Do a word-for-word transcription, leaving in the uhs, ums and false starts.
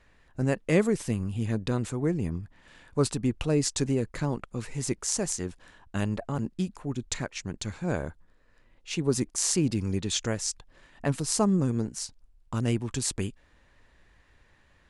and that everything he had done for William was to be placed to the account of his excessive and unequalled attachment to her, she was exceedingly distressed, and for some moments unable to speak.